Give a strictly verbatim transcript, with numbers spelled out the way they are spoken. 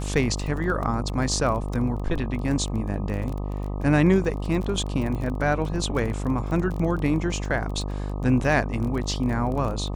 faced heavier odds myself than were pitted against me that day, and I knew that Cantos Can had battled his way from a hundred more dangerous traps than that in which he now was.